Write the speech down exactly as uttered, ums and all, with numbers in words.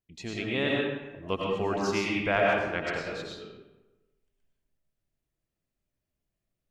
tuning in, and looking forward to seeing you back for the next episode.